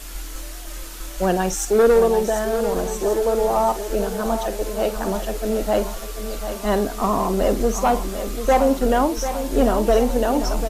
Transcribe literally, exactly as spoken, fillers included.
When I slid a little down, when I slid a little up, you know, how much I could take, how much I couldn't take. And um, it was like getting to know, you know, getting to know someone.